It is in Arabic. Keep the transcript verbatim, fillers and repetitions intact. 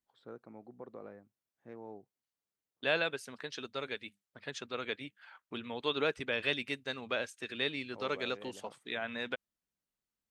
خسارة كان موجود برضه على ايام هو هو لا لا بس ما كانش للدرجه دي، ما كانش الدرجه دي. والموضوع دلوقتي بقى غالي جدا وبقى استغلالي هو لدرجه بقى لا غالي توصف حرفيا. يعني.